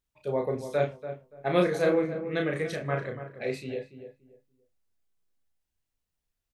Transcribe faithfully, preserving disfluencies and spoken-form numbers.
te voy a contestar. Además de que sea algo, una emergencia, márcame. Ahí sí ya.